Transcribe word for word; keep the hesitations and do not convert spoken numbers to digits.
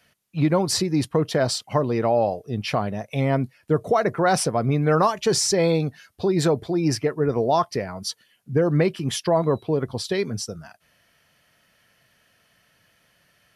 You don't see these protests hardly at all in China, and they're quite aggressive. I mean, they're not just saying, please, oh, please get rid of the lockdowns. They're making stronger political statements than that.